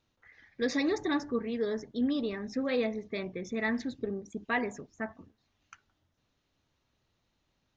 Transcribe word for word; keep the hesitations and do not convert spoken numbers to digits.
Los años transcurridos y Miriam, su bella asistente, serán sus principales obstáculos.